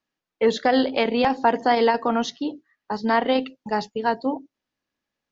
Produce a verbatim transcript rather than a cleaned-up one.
Euskal Herria fartsa delako noski, Aznarrek gaztigatu